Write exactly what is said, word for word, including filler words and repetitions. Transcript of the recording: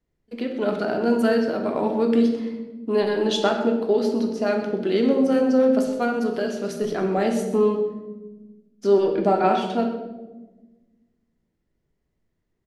gibt und auf der anderen Seite aber auch wirklich eine, eine Stadt mit großen sozialen Problemen sein soll. Was war denn so das, was dich am meisten so überrascht hat?